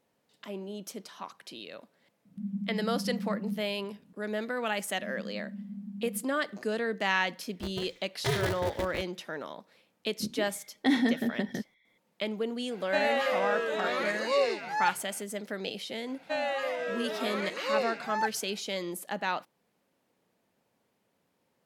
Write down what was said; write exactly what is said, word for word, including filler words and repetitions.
I need to talk to you. And the most important thing, remember what I said earlier. It's not good or bad to be external or internal. It's just different. And when we learn how our partner processes information, we can have our conversations about